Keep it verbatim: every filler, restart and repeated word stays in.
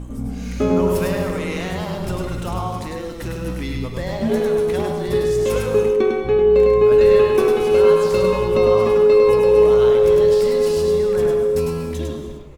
No fairy and no the dog tale could be but better, cause it's true. But it was not so long ago, I guess it's you now too.